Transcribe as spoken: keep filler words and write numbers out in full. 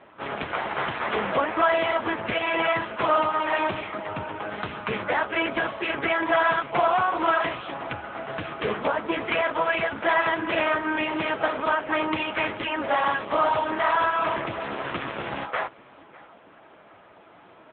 Любовь моя быстрее скорость, когда придет тебе на помощь. Любовь не требует замены, не подвластны никаким законам.